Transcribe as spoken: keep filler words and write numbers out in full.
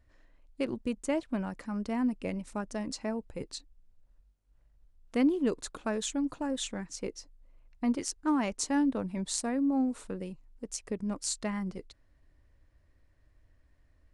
It'll be dead when I come down again if I don't help it." Then he looked closer and closer at it, and its eye turned on him so mournfully that he could not stand it.